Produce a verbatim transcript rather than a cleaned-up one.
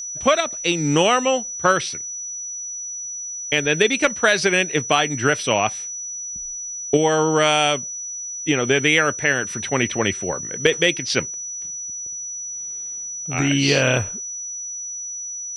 Put up a normal person, and then they become president if Biden drifts off, or, uh, you know, they're the heir apparent for twenty twenty-four. Make it simple. The uh,